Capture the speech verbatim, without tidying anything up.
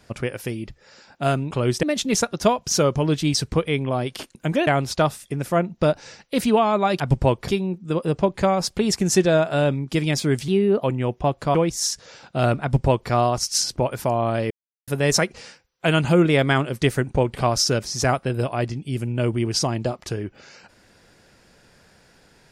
our Twitter feed um, closed. I mentioned this at the top, so apologies for putting, like, I'm going to down stuff in the front, but if you are, like, Apple Podcast, the, the podcast, please consider um, giving us a review on your podcast choice, um, Apple Podcasts, Spotify. For there's, like, an unholy amount of different podcast services out there that I didn't even know we were signed up to.